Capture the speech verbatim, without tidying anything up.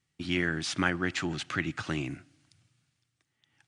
years, my ritual was pretty clean.